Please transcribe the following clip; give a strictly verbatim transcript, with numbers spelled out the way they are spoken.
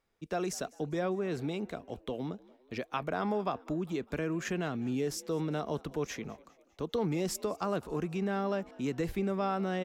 V Itálii sa objavuje zmienka o tom, že Abrámova púť je prerušená miestom na odpočinok. Toto miesto ale v originále je definované